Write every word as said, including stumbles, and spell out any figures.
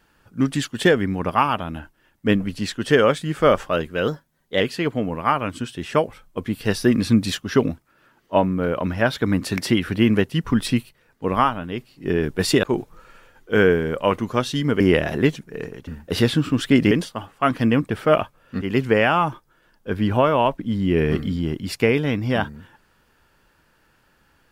Nu diskuterer vi Moderaterne, men vi diskuterer også lige før Frederik Vad. Jeg er ikke sikker på, at Moderaterne synes, det er sjovt at blive kastet ind i sådan en diskussion om, øh, om herskermentalitet, for det er en værdipolitik, Moderaterne ikke øh, baserer på. Øh, og du kan også sige, at det er lidt... Øh, mm. Altså, jeg synes måske, det er venstre. Frank har nævnt det før. Mm. Det er lidt værre. Vi er højere op i, øh, mm. i, i skalaen her. Mm.